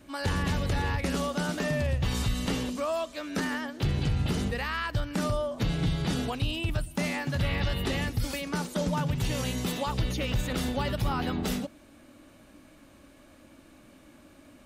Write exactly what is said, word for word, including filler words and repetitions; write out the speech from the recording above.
My life was dragging over me, a broken man that I don't know. Won't even stand, that never stands to be my soul. Why we're chilling, why we're chasing, why the bottom?